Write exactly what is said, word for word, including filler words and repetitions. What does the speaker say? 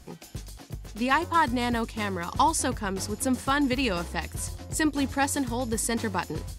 The iPod Nano camera also comes with some fun video effects. Simply press and hold the center button.